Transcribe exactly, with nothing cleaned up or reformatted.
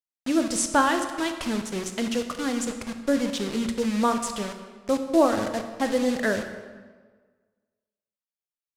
You have despised my counsels, and your crimes have converted you into a monster, the horror of heaven and earth.